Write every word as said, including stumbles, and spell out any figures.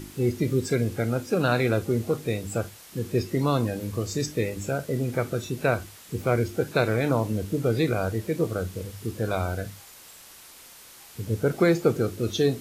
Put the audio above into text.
le istituzioni internazionali, la cui importanza ne testimonia l'inconsistenza e l'incapacità di far rispettare le norme più basilari che dovrebbero tutelare. Ed è per questo che ottocento